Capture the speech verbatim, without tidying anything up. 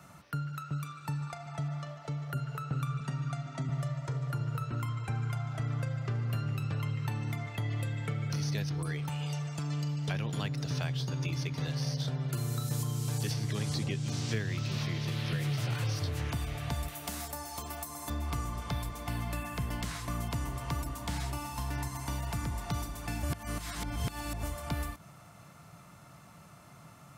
These guys worry me. I don't like the fact that these exist. This is going to get very confusing very fast.